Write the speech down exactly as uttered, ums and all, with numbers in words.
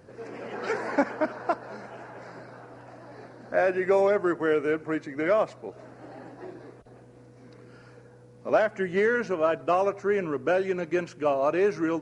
And you go everywhere then preaching the gospel. Well, after years of idolatry and rebellion against God, Israel